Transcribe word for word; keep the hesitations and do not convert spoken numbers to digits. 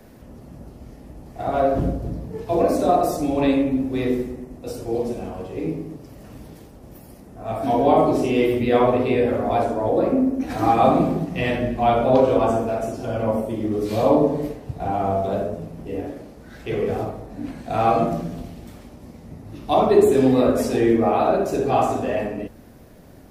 Uh, I want to start this morning with a sports analogy. Uh, if my wife was here, you'd be able to hear her eyes rolling, um, and I apologise if that's a turn off for you as well, uh, but yeah, here we are. Um, I'm a bit similar to, uh, to Pastor Ben.